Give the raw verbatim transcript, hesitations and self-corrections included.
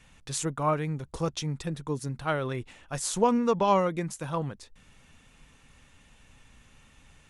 Disregarding the clutching tentacles entirely, I swung the bar against the helmet.